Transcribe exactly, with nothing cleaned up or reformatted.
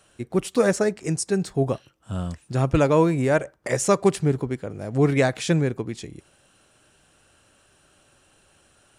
कुछ तो ऐसा एक इंस्टेंस होगा हाँ. जहाँ पे लगा होगा कि यार ऐसा कुछ मेरे को भी करना है, वो रिएक्शन मेरे को भी चाहिए.